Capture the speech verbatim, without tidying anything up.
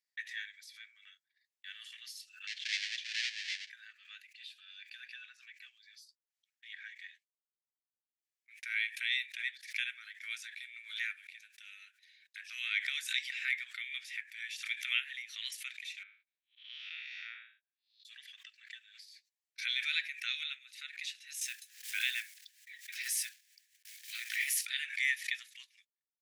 يعني بس فاهم انا، يعني انا خلاص رحت كده هبقى بعد الجيش، فكده كده لازم اتجوز يا اسطى، اي حاجه يعني. انت انت ايه انت ليه بتتكلم عن الجواز كأنه لعبه كده؟ انت اللي هو جواز اي حاجه وكمان ما بتحبهاش، طب انت معاها ليه؟ خلاص فركش يعني. الظروف حطتنا كده يا اسطى. خلي بالك انت اول لما تفركش هتحس بألم، هتحس هتحس بألم جاف كده في بطنك.